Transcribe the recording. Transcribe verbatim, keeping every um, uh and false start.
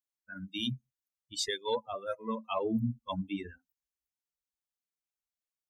Dandy y llegó a verlo aún con vida.